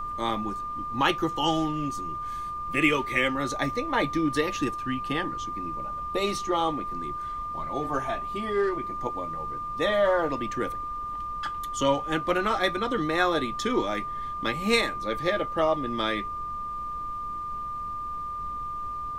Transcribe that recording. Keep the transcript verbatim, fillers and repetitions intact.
um, with microphones and video cameras. I think my dudes actually have three cameras. We can leave one on the bass drum. We can leave one overhead here. We can put one over there. It'll be terrific. So, and but another, I have another malady too. I my hands. I've had a problem in my